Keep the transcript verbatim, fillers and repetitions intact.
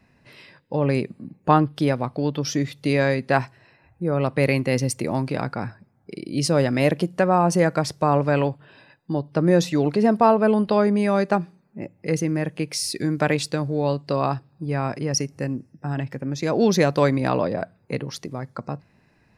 Oli pankki- ja vakuutusyhtiöitä, joilla perinteisesti onkin aika iso ja merkittävä asiakaspalvelu, mutta myös julkisen palvelun toimijoita, esimerkiksi ympäristönhuoltoa ja, ja sitten vähän ehkä tämmöisiä uusia toimialoja edusti vaikkapa